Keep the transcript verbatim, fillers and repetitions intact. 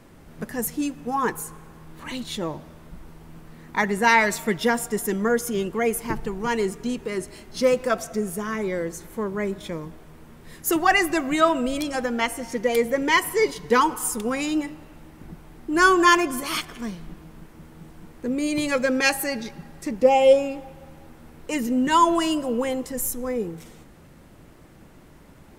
because he wants Rachel. Our desires for justice and mercy and grace have to run as deep as Jacob's desires for Rachel. So what is the real meaning of the message today? Is the message don't swing? No, not exactly. The meaning of the message today is knowing when to swing.